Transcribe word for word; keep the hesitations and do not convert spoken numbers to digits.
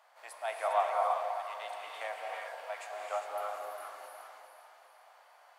This may go up and you need to be careful, make sure you don't move.